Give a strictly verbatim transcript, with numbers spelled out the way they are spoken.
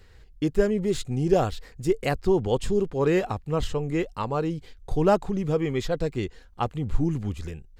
এতে আমি বেশ নিরাশ যে এত বছর পরে আপনার সঙ্গে আমার এই খোলাখুলিভাবে মেশাটাকে আপনি ভুল বুঝলেন।